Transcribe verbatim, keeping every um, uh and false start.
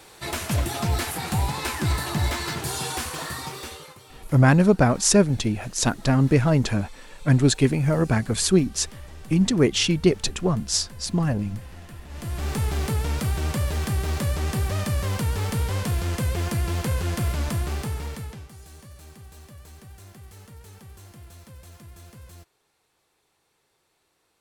A man of about seventy had sat down behind her and was giving her a bag of sweets, into which she dipped at once, smiling.